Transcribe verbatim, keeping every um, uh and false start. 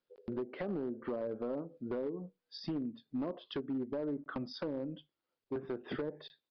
The camel-driver, though, seemed not to be very concerned with the threat